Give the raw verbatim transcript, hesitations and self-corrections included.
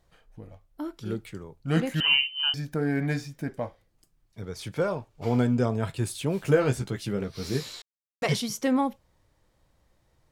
Voilà. Okay. Le culot. Le, le culot. N'hésitez, n'hésitez pas. Eh ben super. On a une dernière question. Claire, et c'est toi qui vas la poser. Bah justement...